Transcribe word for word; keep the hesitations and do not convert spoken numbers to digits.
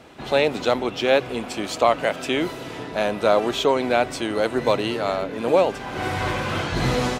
Plane, the jumbo jet, into StarCraft two, and uh, we're showing that to everybody uh, in the world.